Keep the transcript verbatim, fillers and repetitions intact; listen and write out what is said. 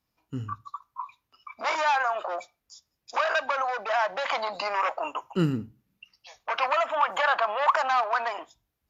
ne yalan ko wala balu be a be ke nyin dinu rakundo oto wala fu mo jarata mo kana wonen